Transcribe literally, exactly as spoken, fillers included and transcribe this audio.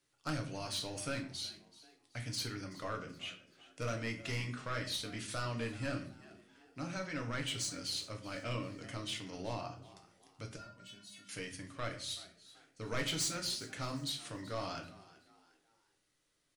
I have lost all things. I consider them garbage, that I may gain Christ and be found in him, not having a righteousness of my own that comes from the law, but that which is through faith in Christ, the righteousness that comes from God.